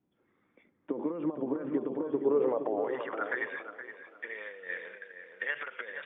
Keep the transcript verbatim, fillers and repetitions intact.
Το κρούσμα που βρέθηκε, το πρώτο κρούσμα που είχε βρεθεί,